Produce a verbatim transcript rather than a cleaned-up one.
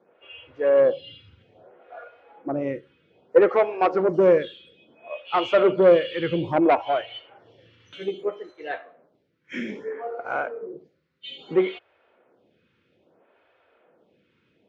যে মানে এরকম মাঝে মধ্যে আনসার উপরে এরকম হামলা হয়।